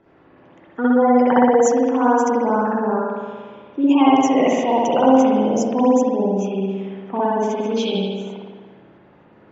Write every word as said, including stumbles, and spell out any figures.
Unlike others who passed the bar code, he had to accept the ultimate responsibility for his decisions.